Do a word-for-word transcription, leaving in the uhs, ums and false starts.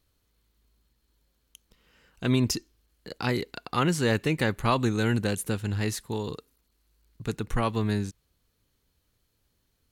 I mean, t- I honestly, I think I probably learned that stuff in high school, but the problem is